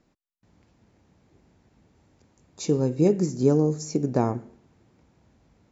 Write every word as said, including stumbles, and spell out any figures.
человек сделал всегда